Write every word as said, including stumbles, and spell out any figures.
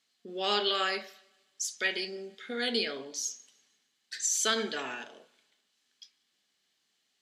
wildlife spreading perennials, sundial.